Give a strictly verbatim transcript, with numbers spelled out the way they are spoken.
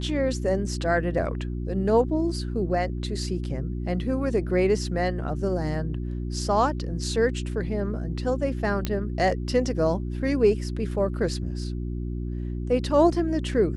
years then started out. The nobles who went to seek him, and who were the greatest men of the land, sought and searched for him until they found him at Tintagel three weeks before Christmas. They told him the truth,